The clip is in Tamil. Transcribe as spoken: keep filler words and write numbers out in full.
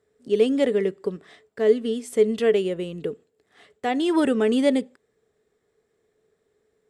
இளைஞர்களுக்கும் கல்வி சென்றடைய வேண்டும். தனி ஒரு மனிதனுக்கு